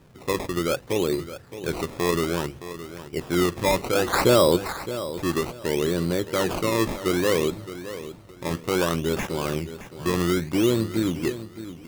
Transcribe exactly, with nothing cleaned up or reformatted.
closer to that pulley is the further in. If you approach ourselves to this pulley and make ourselves the load and pull on this line, then we do indeed get